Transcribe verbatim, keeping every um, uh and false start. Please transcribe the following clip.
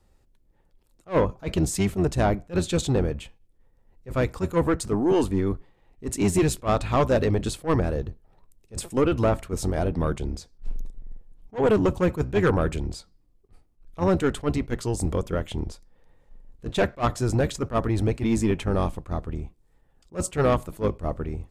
Oh, I can see from the tag that it's just an image. If I click over to the rules view, it's easy to spot how that image is formatted. It's floated left with some added margins. What would it look like with bigger margins? I'll enter twenty pixels in both directions. The checkboxes next to the properties make it easy to turn off a property. Let's turn off the float property.